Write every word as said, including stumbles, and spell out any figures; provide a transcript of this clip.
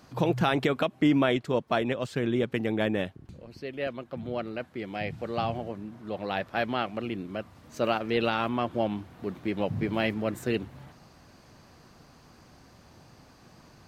ของทานเกี่ยวกับปีใหม่ทั่วไปในออสเตรเลียเป็นอย่างไรแน่ออสเตรเลียมันก็ม่วนและปีใหม่คนลาวเฮาก็หลวงหลายภายมากมาลิ้นมาสละเวลามาร่วมบุญปีหมอกปีใหม่ม่วนซื่น